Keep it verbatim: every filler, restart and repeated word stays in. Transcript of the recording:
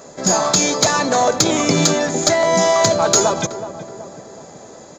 He cannot deal, say.